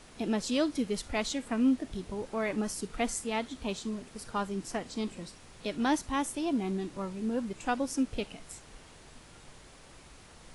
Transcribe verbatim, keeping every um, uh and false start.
It must yield to this pressure from the people, or it must suppress the agitation which was causing such interest. It must pass the amendment or remove the troublesome pickets.